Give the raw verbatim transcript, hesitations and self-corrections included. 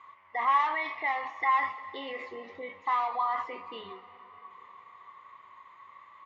The highway curves southeast into Tawas City.